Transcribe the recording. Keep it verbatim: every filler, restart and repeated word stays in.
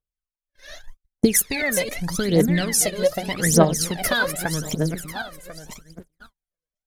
The experiment concluded no significant results would come from a